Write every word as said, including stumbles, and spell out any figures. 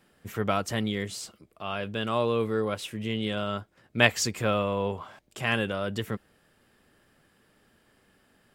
for about ten years. Uh, I've been all over West Virginia, Mexico, Canada, different